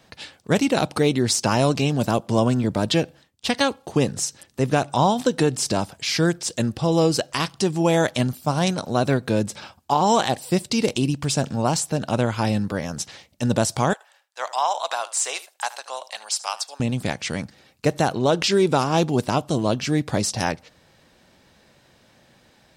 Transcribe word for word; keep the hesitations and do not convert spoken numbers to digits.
Ready to upgrade your style game without blowing your budget? Check out Quince. They've got all the good stuff, shirts and polos, activewear, and fine leather goods, all at fifty to eighty percent less than other high-end brands. And the best part? They're all about safe, ethical, and responsible manufacturing. Get that luxury vibe without the luxury price tag.